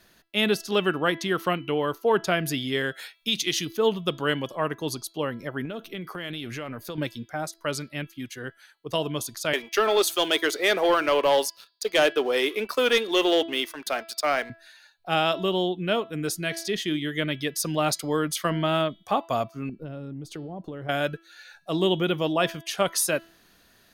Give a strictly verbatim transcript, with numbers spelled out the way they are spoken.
And it's delivered right to your front door four times a year, each issue filled to the brim with articles exploring every nook and cranny of genre filmmaking past, present, and future, with all the most exciting journalists, filmmakers, and horror know-it-alls to guide the way, including little old me from time to time. Uh, little note, in this next issue, you're going to get some last words from uh, Pop Pop. Uh, Mister Wampler had a little bit of a Life of Chuck set